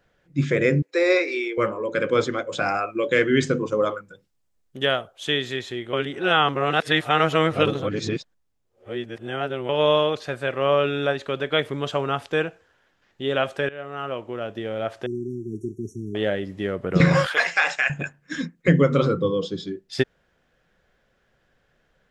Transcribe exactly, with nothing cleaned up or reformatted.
diferente y bueno, lo que te puedes imaginar, o sea, lo que viviste tú seguramente. Ya, sí, sí, sí. Goli- No, pero aún así, Fano son muy Claro, fuertes. Polisis. Oye, Nevat, luego se cerró la discoteca y fuimos a un after. Y el after era una locura, tío. El after había ahí, tío, pero. Encuentras de todo, sí, sí. Sí.